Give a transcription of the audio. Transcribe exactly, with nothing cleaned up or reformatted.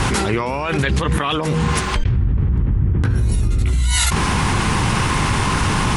Ayun, network problem.